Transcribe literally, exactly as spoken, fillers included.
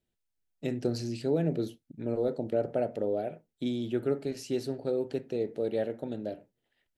Entonces dije, bueno, pues me lo voy a comprar para probar y yo creo que sí es un juego que te podría recomendar.